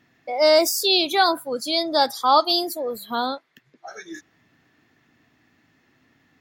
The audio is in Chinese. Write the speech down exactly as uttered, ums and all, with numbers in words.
呃系政府军的逃兵组成。